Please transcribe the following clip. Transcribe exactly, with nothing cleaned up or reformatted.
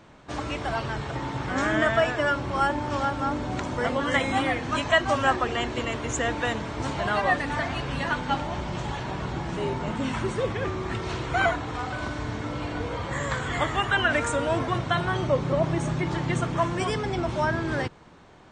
Pakita lang nato. Ah, napay ka lang kuan ko ano. Ako na year. Gikan ko na pag nineteen ninety-seven. Ano ba? Nagsakit iyang ka mo. Ako ta na like sunugon tanan ko. Grabe sakit sa kami. Pwede man ni makuha na like